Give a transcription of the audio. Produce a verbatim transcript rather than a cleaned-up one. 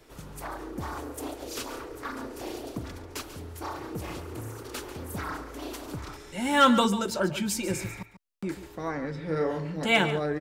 Damn, those lips are juicy as f***. Fine as hell. Damn.